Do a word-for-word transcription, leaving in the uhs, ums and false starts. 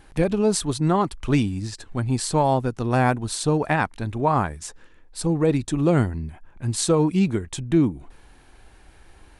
Daedalus was not pleased when he saw that the lad was so apt and wise, so ready to learn, and so eager to do.